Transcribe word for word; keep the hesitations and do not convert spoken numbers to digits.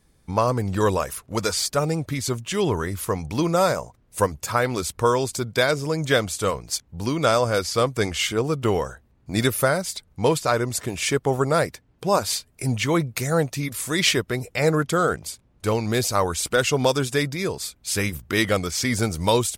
Mom in your life with a stunning piece of jewelry from Blue Nile. From timeless pearls to dazzling gemstones, Blue Nile has something she'll adore. Need it fast? Most items can ship overnight. Plus, enjoy guaranteed free shipping and returns. Don't miss our special Mother's Day deals. Save big on the season's most